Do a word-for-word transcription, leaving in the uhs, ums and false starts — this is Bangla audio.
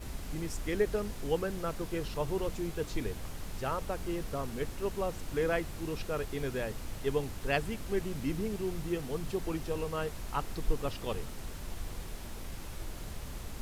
তিনি স্কেলেটন ওম্যান নাটকের সহ-রচয়িতা ছিলেন, যা তাকে দ্য মেট্রোপ্লাস প্লেরাইট পুরস্কার এনে দেয় এবং ট্র্যাজিকমেডি লিভিং রুম দিয়ে মঞ্চ পরিচালনায় আত্মপ্রকাশ করেন।